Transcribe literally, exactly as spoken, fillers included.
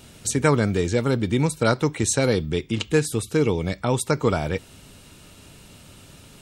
L'università olandese avrebbe dimostrato che sarebbe il testosterone a ostacolare